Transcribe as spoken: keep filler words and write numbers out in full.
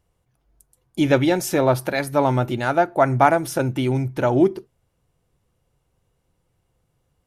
I devien ser les tres de la matinada quan vàrem sentir un traüt